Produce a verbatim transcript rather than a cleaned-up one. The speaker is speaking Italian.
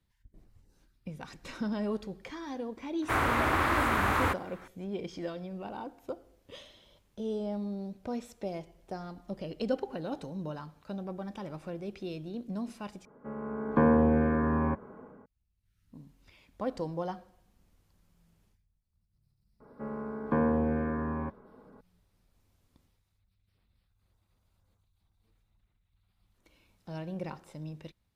Esatto. O tu, caro, carissimo, carissimo, tesoro, così esci da ogni imbarazzo. E mm, poi aspetta, ok, e dopo quello la tombola. Quando Babbo Natale va fuori dai piedi, non farti... Mm. Poi tombola. Allora ringraziami perché